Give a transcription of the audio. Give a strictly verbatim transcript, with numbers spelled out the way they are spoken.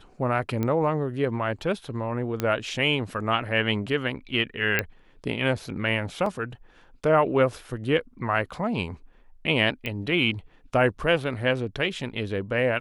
when I can no longer give my testimony without shame for not having given it ere the innocent man suffered, thou wilt forget my claim, and, indeed, thy present hesitation is a bad